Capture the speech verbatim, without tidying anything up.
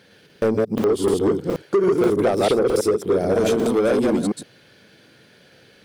Biraz aşağıda yapıyoruz. Biraz aşağıda yapıyoruz.